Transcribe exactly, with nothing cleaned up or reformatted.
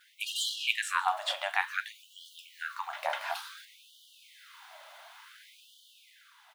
เอกสารเราเป็นชุดเดียวกันครับก็เหมือนกันครับ